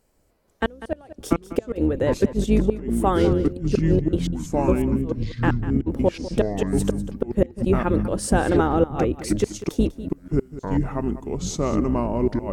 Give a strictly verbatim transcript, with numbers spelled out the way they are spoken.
And also, like, keep going with it, because you will find your niche at one point. Don't just stop because you haven't got a certain amount of likes. Just keep. You haven't got a certain amount of likes.